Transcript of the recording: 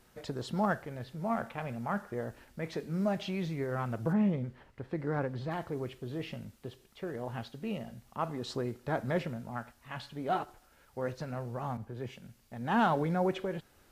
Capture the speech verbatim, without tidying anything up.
to this mark, and this mark, having a mark there, makes it much easier on the brain to figure out exactly which position this material has to be in. Obviously, that measurement mark has to be up, or it's in the wrong position. And now we know which way to